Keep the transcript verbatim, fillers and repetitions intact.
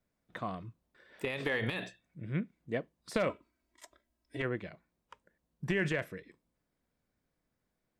com. Danbury Mint. Mm-hmm. Yep. So, here we go. Dear Jeffrey,